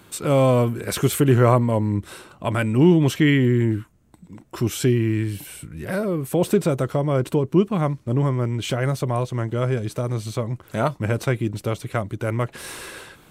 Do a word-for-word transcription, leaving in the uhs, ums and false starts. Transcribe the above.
Og jeg skulle selvfølgelig høre ham, om, om han nu måske kunne se, ja, forestille sig, at der kommer et stort bud på ham, når nu han shiner så meget, som han gør her i starten af sæsonen, ja. Med hat-trick i den største kamp i Danmark.